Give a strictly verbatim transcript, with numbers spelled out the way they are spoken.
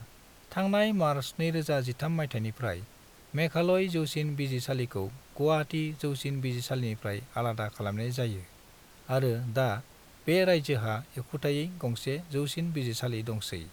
थांनाय मार्च नैरोजा जिथाम मायथाइनिफ्राय, मेघालय जौसिन बिजिरसालिखौ गुवाहाटी जौसिन बिजिरसालिनिफ्राय आलादा खालामनाय जायो आरो दा बे रायजोहा एखुथायै गंसे जौसिन बिजिरसालि दंसै।